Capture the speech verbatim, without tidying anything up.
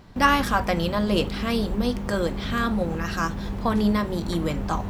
ได้ค่ะแต่นี้น่ะเลทให้ไม่เกินห้าโมงนะคะเพราะนี้น่ะมีอีเวนต์ต่อ